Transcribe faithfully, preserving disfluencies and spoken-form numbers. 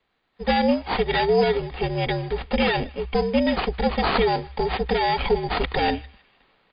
Dani se gradúa de ingeniero industrial y combina su profesión con su trabajo musical.